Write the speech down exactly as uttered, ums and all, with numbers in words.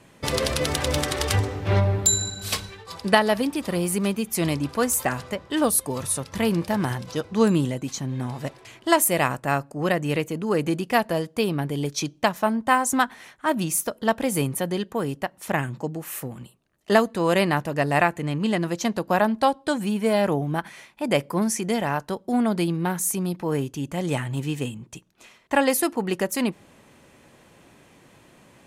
Dalla ventitreesima edizione di Poestate lo scorso trenta maggio duemiladiciannove. La serata a cura di Rete due dedicata al tema delle città fantasma ha visto la presenza del poeta Franco Buffoni. L'autore, nato a Gallarate nel millenovecentoquarantotto, vive a Roma ed è considerato uno dei massimi poeti italiani viventi. Tra le sue pubblicazioni